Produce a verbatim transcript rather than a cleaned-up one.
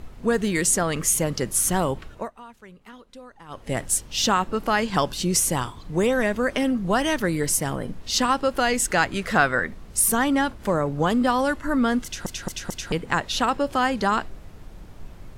Whether you're selling scented soap or offering outdoor outfits, Shopify helps you sell. Wherever and whatever you're selling, Shopify's got you covered. Sign up for a one dollar per month trial tr- tr- tr- at Shopify dot com.